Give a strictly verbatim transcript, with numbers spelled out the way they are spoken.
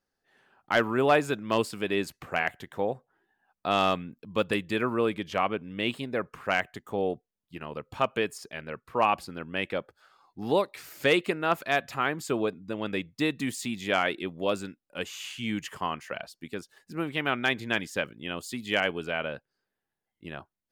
I realize that most of it is practical, um, but they did a really good job at making their practical, you know, their puppets and their props and their makeup look fake enough at times. So when, then when they did do C G I, it wasn't a huge contrast, because this movie came out in nineteen ninety-seven. You know, C G I was at a, you know,